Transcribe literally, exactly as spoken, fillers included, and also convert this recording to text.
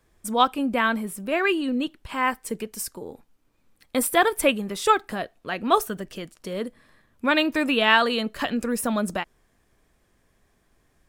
was walking down his very unique path to get to school. Instead of taking the shortcut, like most of the kids did, running through the alley and cutting through someone's back,